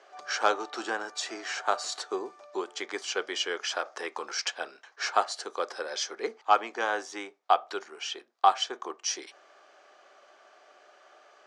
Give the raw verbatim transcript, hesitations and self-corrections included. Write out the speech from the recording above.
স্বাগত জানাচ্ছি স্বাস্থ্য ও চিকিৎসা বিষয়ক সাপ্তাহিক অনুষ্ঠান স্বাস্থ্য কথার আসরে। আমি গাজী আব্দুর রশিদ। আশা করছি